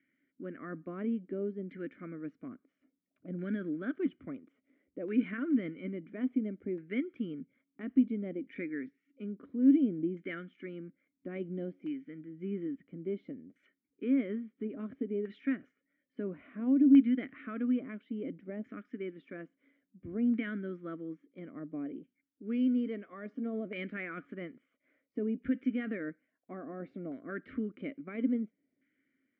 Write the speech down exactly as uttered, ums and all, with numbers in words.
when our body goes into a trauma response. And one of the leverage points that we have then in addressing and preventing epigenetic triggers, including these downstream diagnoses and diseases, conditions, is the oxidative stress. So how do we do that? How do we actually address oxidative stress, bring down those levels in our body? We need an arsenal of antioxidants. So we put together our arsenal, our toolkit, vitamins.